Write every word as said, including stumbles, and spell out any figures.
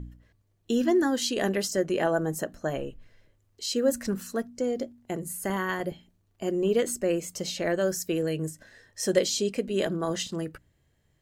Even though she understood the elements at play, she was conflicted and sad and needed space to share those feelings so that she could be emotionally prepared.